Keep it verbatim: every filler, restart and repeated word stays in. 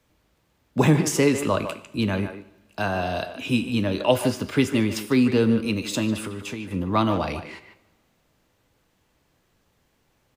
where it says, like, you know, uh, he, you know, offers the prisoner his freedom in exchange for retrieving the runaway.